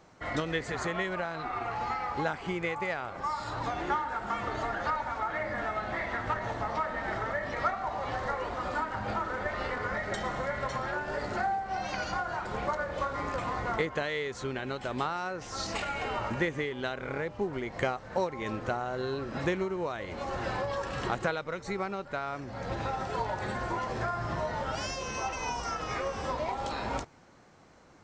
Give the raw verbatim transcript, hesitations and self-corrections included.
donde se celebran las jineteadas. Esta es una nota más desde la República Oriental del Uruguay. Hasta la próxima nota.